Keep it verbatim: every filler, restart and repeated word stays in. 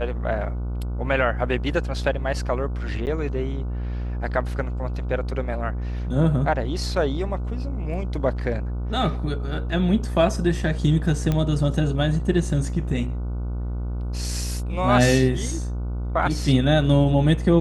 É, ou melhor, a bebida transfere mais calor pro gelo e daí acaba ficando com uma temperatura menor. Uhum. Cara, isso aí é uma coisa muito bacana. Não, é muito fácil deixar a química ser uma das matérias mais interessantes que tem. Nossa, mas, enfim, né? No momento que eu